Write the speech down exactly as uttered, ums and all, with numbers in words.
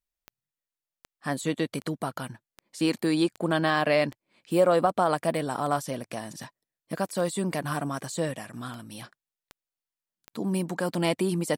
Hän sytytti tupakan, siirtyi ikkunan ääreen, hieroi vapaalla kädellä alaselkäänsä ja katsoi synkän harmaata Södermalmia. Tummiin pukeutuneet ihmiset